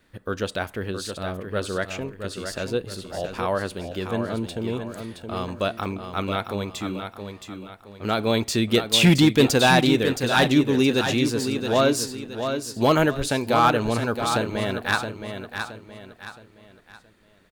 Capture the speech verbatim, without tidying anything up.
or just after his just after uh, resurrection, because he says it. He says, "All power has been given unto me." Um, but I'm I'm not going to I'm not going to get too deep into that either, because I do believe that Jesus was was one hundred percent God and one hundred percent man.